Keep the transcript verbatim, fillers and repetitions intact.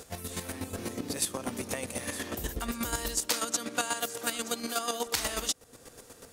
Just what I be thinking. I might as well jump out of plane with no parachute.